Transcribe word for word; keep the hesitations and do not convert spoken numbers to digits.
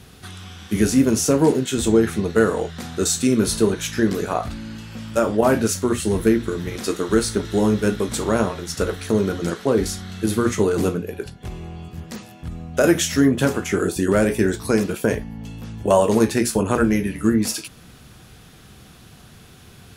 because even several inches away from the barrel, the steam is still extremely hot. That wide dispersal of vapor means that the risk of blowing bedbugs around instead of killing them in their place is virtually eliminated. That extreme temperature is the Eradicator's claim to fame. While it only takes one hundred eighty degrees to